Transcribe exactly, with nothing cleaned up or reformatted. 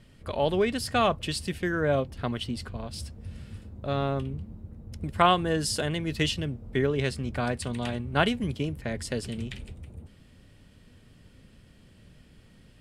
all the way to Skop just to figure out how much these cost. Um, the problem is Anti-Mutation barely has any guides online. Not even GameFAQs has any.